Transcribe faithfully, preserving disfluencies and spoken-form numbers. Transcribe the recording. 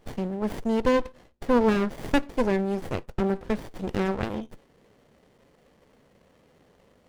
was needed to allow secular music on the Christian airwaves.